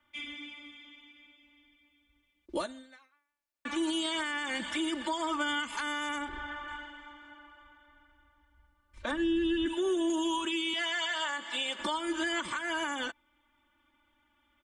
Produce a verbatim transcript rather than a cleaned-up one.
والعاديات ضبحا فالموريات قدحا